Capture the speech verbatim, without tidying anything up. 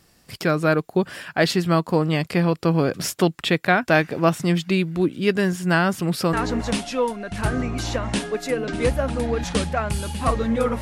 chytila za ruku a išli sme okolo nejakého toho stĺpčeka, tak vlastne vždy buď jeden z nás musel